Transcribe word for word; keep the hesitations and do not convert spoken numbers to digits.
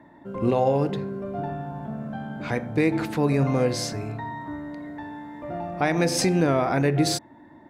Lord, I beg for your mercy. I am a sinner and I deserve